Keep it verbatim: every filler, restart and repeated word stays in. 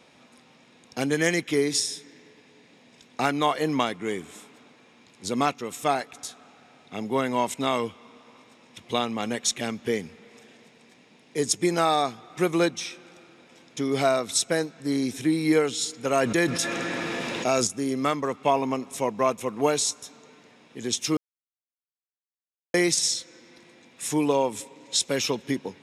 And in any case, I'm not in my grave. As a matter of fact, I'm going off now to plan my next campaign. It's been a privilege to have spent the three years that I did as the Member of Parliament for Bradford West. It is truly a place full of special people.